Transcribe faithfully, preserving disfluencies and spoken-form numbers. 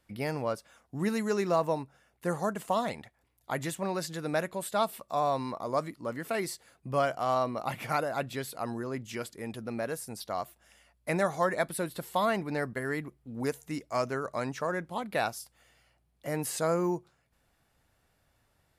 again was really, really love them. They're hard to find. I just want to listen to the medical stuff. Um, I love you, love your face, but um, I gotta. I just, I'm really just into the medicine stuff, and they're hard episodes to find when they're buried with the other Uncharted podcasts. And so,